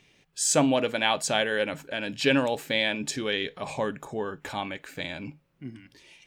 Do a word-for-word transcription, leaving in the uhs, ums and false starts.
somewhat of an outsider and a, and a general fan to a, a hardcore comic fan. Mm-hmm.